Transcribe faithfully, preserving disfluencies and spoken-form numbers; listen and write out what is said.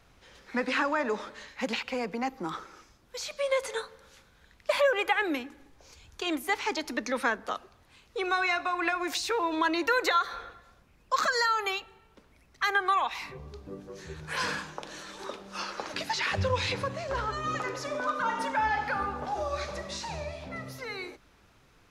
ما بيحاولوا، هاد الحكايه بيناتنا. ماشي بيناتنا، لحال وليد عمي كاين بزاف حاجات تبدلوا في هاد الدار. يما ويابا ولاو يفشوا ماني دوجه وخلاوني انا نروح. كيفاش حتروحي فضيله؟ نمشي وما غادي معاكم. تمشي نمشي